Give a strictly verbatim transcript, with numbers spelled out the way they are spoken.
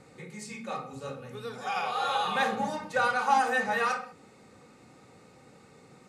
कि किसी का गुजर नहीं। महबूब जा रहा है हयात